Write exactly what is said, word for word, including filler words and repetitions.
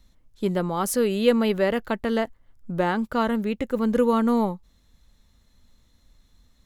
இந்த மாசம் இஎம்ஐ வேற கட்டல, பேங்க்காரன் வீட்டுக்கு வந்துருவானோ?